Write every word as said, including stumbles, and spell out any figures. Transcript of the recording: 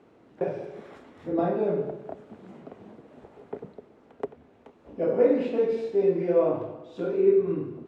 Gemeinde, der Predigtext, den wir soeben